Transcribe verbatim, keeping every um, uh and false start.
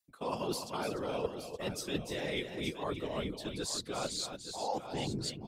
co-host Tyler Rose, and today we are going to discuss all things